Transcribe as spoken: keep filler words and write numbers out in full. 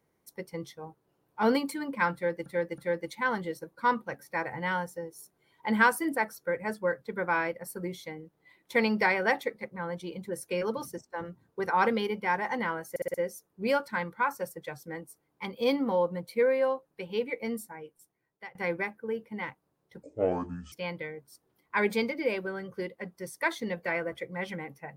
its potential, only to encounter the, the, the challenges of complex data analysis. And Howson's expert has worked to provide a solution, turning dielectric technology into a scalable system with automated data analysis, real-time process adjustments, and in-mold material behavior insights that directly connect to quality standards. Our agenda today will include a discussion of dielectric measurement te-